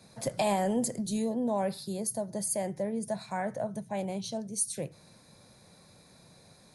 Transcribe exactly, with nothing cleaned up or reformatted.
end, due northeast of the center, is the heart of the financial district.